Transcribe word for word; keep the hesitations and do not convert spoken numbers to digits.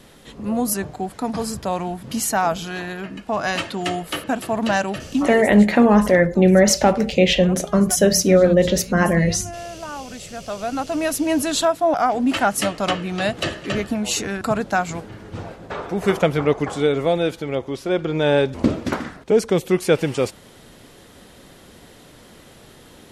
muzyków, kompozytorów, pisarzy, poetów, performerów. Author and co-author of numerous publications on socio-religious matters. Laury światowe, natomiast między szafą a ubikacją to robimy w jakimś korytarzu. Pufy w tamtym roku czerwone, w tym roku srebrne. To jest konstrukcja tymczasowa.